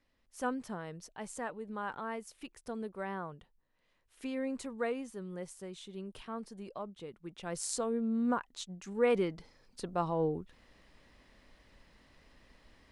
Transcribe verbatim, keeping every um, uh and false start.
Sometimes I sat with my eyes fixed on the ground, fearing to raise them lest they should encounter the object which I so much dreaded to behold.